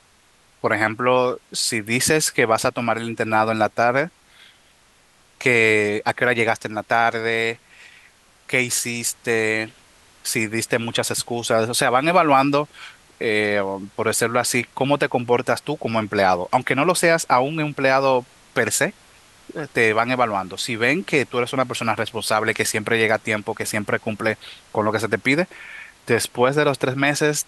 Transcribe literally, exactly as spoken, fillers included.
Por ejemplo, si dices que vas a tomar el internado en la tarde, que a qué hora llegaste en la tarde, qué hiciste, si diste muchas excusas. O sea, van evaluando, eh, por decirlo así, cómo te comportas tú como empleado. Aunque no lo seas a un empleado per se, eh, te van evaluando. Si ven que tú eres una persona responsable, que siempre llega a tiempo, que siempre cumple con lo que se te pide, después de los tres meses